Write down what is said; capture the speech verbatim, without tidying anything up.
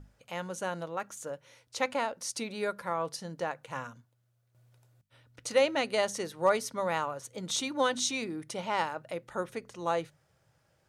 Amazon Alexa, check out studio carlton dot com. Today my guest is Royce Morales, and she wants you to have a perfect life.